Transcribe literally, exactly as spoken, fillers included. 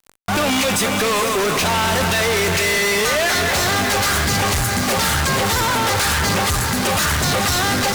तू मुझको उधार दे दे,